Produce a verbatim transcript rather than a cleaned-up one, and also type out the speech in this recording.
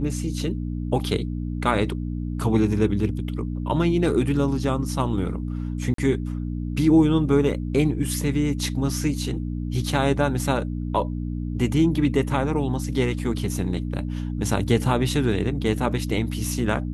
etmesi için okey, gayet kabul edilebilir bir durum. Ama yine ödül alacağını sanmıyorum. Çünkü bir oyunun böyle en üst seviyeye çıkması için hikayeden mesela dediğin gibi detaylar olması gerekiyor kesinlikle. Mesela G T A beşe dönelim. G T A beşte N P C'ler